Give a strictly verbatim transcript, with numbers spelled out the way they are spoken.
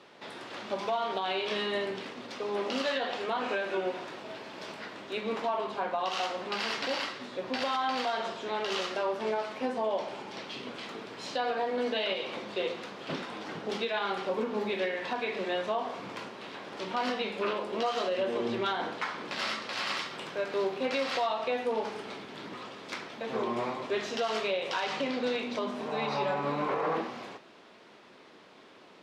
전반 나이는 좀 흔들렸지만 그래도 이 분 파로 잘 막았다고 생각했고 후반만 집중하면 된다고 생각해서 시작을 했는데 이제 보기랑 더블 보기를 하게 되면서 좀 하늘이 무너져 내렸었지만 그래도 캐디 오빠가 계속 계속 외치던 게 I can do it, just do it이라고